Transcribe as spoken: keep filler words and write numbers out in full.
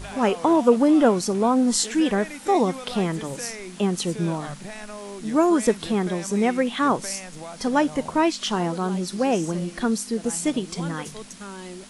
Why, all the windows along the street are full of candles, answered Nora. Rows of candles in every house, to light the Christ child on his way when he comes through the city tonight.